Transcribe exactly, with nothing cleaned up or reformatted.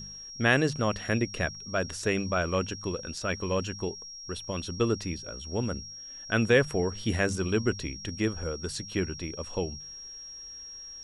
Man is not handicapped by the same biological and psychological responsibilities as woman, and therefore he has the liberty to give her the security of home.